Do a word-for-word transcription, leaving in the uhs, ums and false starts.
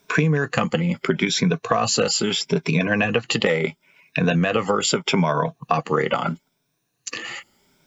premier company producing the processors that the Internet of today and the metaverse of tomorrow operate on.